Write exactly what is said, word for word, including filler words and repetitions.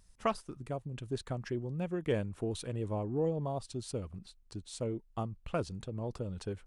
Trust that the government of this country will never again force any of our royal master's servants to so unpleasant an alternative.